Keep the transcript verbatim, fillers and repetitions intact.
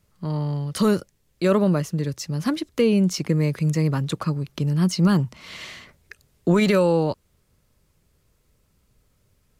어, 저 여러 번 말씀드렸지만 삼십 대인 지금에 굉장히 만족하고 있기는 하지만 오히려